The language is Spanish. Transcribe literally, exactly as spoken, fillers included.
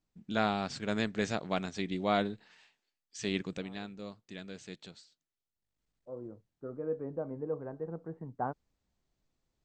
Las grandes empresas van a seguir igual, seguir Ah, contaminando, tirando desechos. obvio. Creo que depende también de los grandes representantes